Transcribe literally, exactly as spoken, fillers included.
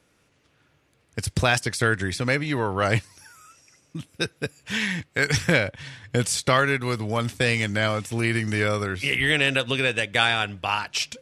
It's plastic surgery. So maybe you were right. it, it started with one thing and now it's leading the others. Yeah, you're going to end up looking at that guy on Botched